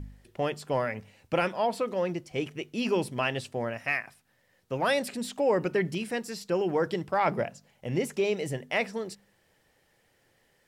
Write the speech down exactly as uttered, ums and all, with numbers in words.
point scoring, but I'm also going to take the Eagles minus four and a half. The Lions can score, but their defense is still a work in progress, and this game is an excellent